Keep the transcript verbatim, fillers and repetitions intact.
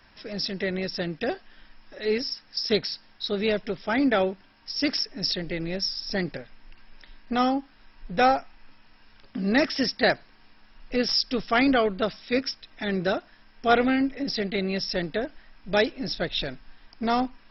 instantaneous center is six. So we have to find out six instantaneous center. Now the next step is to find out the fixed and the permanent instantaneous center by inspection. Now